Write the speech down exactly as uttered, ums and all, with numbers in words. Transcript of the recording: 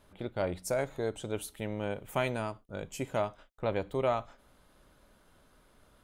Kilka ich cech, przede wszystkim fajna, cicha klawiatura.